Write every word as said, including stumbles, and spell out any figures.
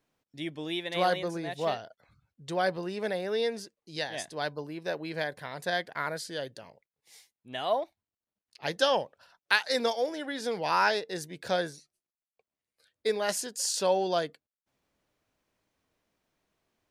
Do you believe in Do aliens? Do I believe and that what? Shit? Do I believe in aliens? Yes. Yeah. Do I believe that we've had contact? Honestly, I don't. No? I don't. I, and the only reason why is because unless it's so like